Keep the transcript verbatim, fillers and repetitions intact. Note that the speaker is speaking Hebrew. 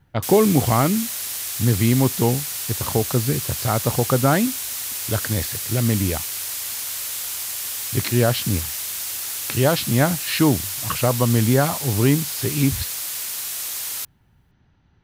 הכל מוכן, מביאים אותו, את החוק הזה, את הצעת החוק עדיין, לכנסת, למליאה. בקריאה שנייה. קריאה שנייה, שוב, עכשיו במליאה עוברים סעיף